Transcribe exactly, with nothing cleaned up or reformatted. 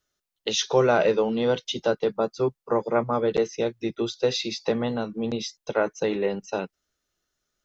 Eskola edo unibertsitate batzuk programa bereziak dituzte sistemen administratzaileentzat.